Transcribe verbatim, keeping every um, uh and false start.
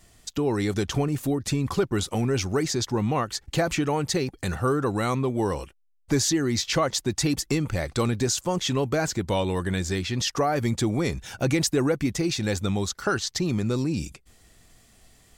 Story of the twenty fourteen Clippers owner's racist remarks captured on tape and heard around the world. The series charts the tape's impact on a dysfunctional basketball organization striving to win against their reputation as the most cursed team in the league.